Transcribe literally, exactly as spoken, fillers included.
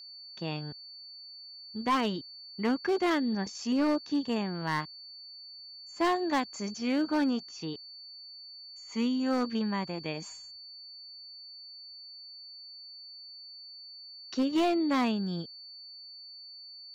券。だいろくだんの使用期限はさんがつじゅうごにち水曜日までです。期限内に